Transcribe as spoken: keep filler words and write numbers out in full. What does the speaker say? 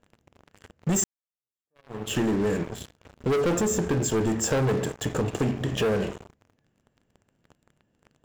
This truly wins, and the participants were determined to complete the journey.